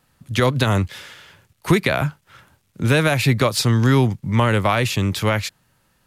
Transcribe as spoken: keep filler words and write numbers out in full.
job done quicker, they've actually got some real motivation to actually